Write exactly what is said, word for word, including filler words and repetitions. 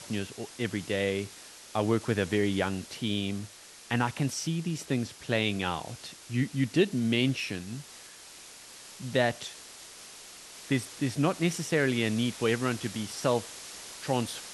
entrepreneurs every day. I work with a very young team, and I can see these things playing out. You you did mention that there's there's not necessarily a need for everyone to be self-transformed